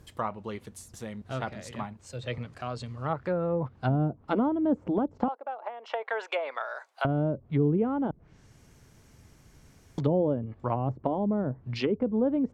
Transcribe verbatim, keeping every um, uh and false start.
probably, if it's the same as okay, happens to yeah. mine. So taking up Kazu Morocco. Uh, Anonymous, let's talk about Handshakers Gamer. Uh, Juliana. Dolan. Ross Palmer. Jacob Livingston.